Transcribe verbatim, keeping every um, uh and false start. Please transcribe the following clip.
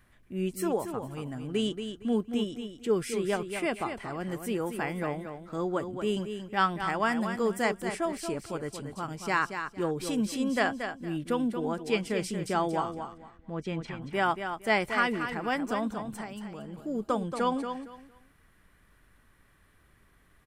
与自我防卫能力，目的就是要确保台湾的自由繁荣和稳定，让台湾能够在不受胁迫的情况下，有信心的与中国建设性交往。莫健强调，在他与台湾总统蔡英文互动中，